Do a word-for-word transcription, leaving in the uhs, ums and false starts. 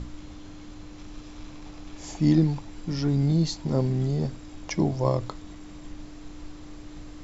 фильм женись на мне чувак